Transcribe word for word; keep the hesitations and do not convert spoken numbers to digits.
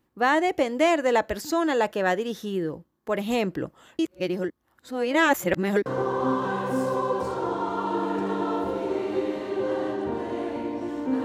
Va a depender de la persona a la que va dirigido. Por ejemplo, soy hacer mejor.